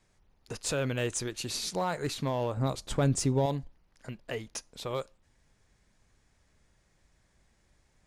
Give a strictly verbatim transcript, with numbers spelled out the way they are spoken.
the Terminator, which is slightly smaller. That's twenty-one and eight. So